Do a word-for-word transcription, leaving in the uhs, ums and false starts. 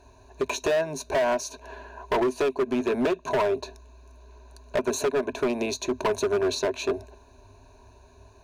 extends past what we think would be the midpoint of the segment between these two points of intersection.